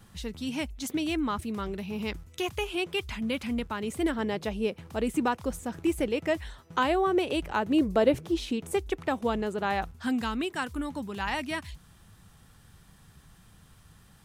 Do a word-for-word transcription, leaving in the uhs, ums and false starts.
Share की है जिसमें ये माफी मांग रहे हैं। कहते हैं कि ठंडे ठंडे पानी से नहाना चाहिए और इसी बात को सख्ती से लेकर आयोवा में एक आदमी बर्फ की शीट से चिपटा हुआ नजर आया। हंगामी कारकुनों को बुलाया गया